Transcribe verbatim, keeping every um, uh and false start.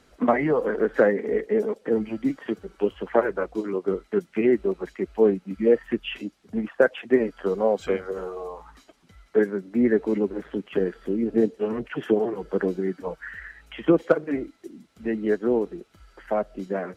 Ma io, sai, è, è un giudizio che posso fare da quello che, che vedo, perché poi devi esserci, devi starci dentro, no? Sì. Per, per dire quello che è successo. Io dentro non ci sono, però vedo, ci sono stati degli errori fatti da